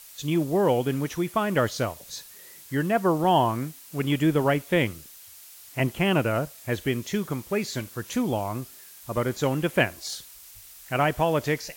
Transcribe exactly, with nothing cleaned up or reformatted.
It's a new world in which we find ourselves. You're never wrong when you do the right thing. And Canada has been too complacent for too long about its own defense. At iPolitics,